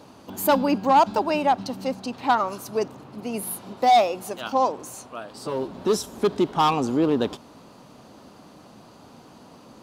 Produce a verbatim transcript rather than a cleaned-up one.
So we brought the weight up to fifty pounds with these bags of yeah. clothes. Right. So this fifty pounds is really the